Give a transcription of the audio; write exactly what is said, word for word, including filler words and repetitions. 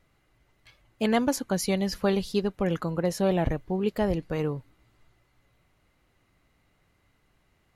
En ambas ocasiones fue elegido por el Congreso de la República del Perú.